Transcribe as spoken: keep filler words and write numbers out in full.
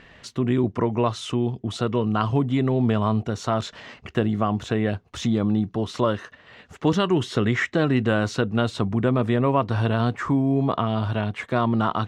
Studiu Proglasu usedl na hodinu Milan Tesař, který vám přeje příjemný poslech. V pořadu Slyšte lidé se dnes budeme věnovat hráčům a hráčkám na